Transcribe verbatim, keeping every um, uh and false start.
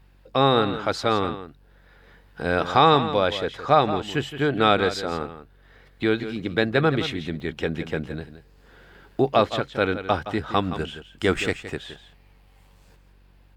an Hasan, e, ham başet, hamu süstü naresan. Diyordu ki ben dememiş miydim diyor kendi kendine. O alçakların ahdi hamdır, gevşektir.